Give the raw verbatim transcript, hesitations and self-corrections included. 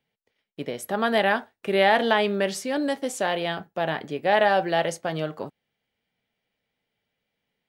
y de esta manera crear la inmersión necesaria para llegar a hablar español con